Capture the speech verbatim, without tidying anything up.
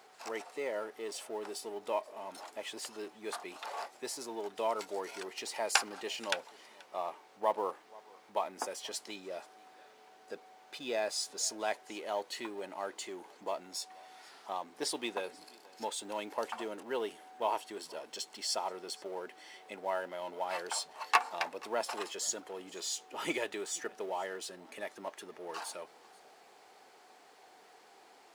right there is for this little, um, actually this is the U S B. This is a little daughter board here, which just has some additional uh, rubber buttons. That's just the uh, the P S, the select, the L two, and R two buttons. Um, this will be the most annoying part to do, and really, what I'll have to do is uh, just desolder this board and wire my own wires. Uh, but the rest of it is just simple. You just, all you gotta do is strip the wires and connect them up to the board. So.